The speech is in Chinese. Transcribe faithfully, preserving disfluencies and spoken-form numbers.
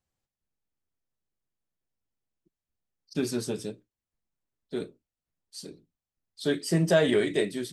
是是是是，对，是，所以现在有一点就是